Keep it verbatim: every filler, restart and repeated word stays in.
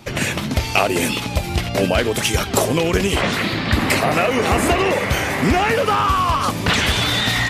ありえん。お前ごときがこの俺に叶うはずなどないのだ。